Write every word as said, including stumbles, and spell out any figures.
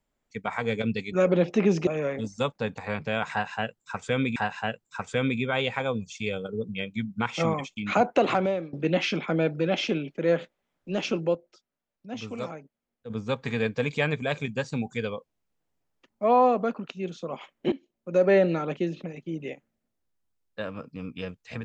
تبقى حاجه جامده جدا. لا بنفتكس جدا، ايوه ايوه. بالظبط. انت ح- انت ح- ح- حرفيا بيجيب ح- ح- حرفيا بيجيب اي حاجه ونمشيها غالبا، يعني نجيب محشي اه ونمشي. حتى الحمام بنحشي، الحمام بنحشي الفراخ، بنحشي البط، بنحشي كل بالظبط. حاجه. بالظبط كده، انت ليك يعني في الاكل الدسم وكده بقى. اه باكل كتير الصراحه، وده باين على كيزي اكيد يعني. يعني بتحب